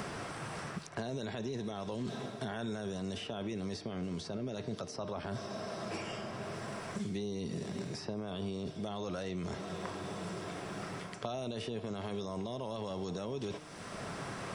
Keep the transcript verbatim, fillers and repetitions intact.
هذا الحديث بعضهم أعلنا بأن الشعبي لم يسمع من أم سلمة، لكن قد صرح بسماعه بعض الأئمة. قال شيخنا حفظه الله: رواه أبو داود